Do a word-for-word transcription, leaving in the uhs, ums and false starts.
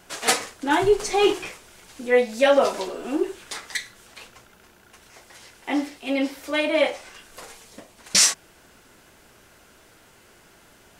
Now you take your yellow balloon and, and inflate it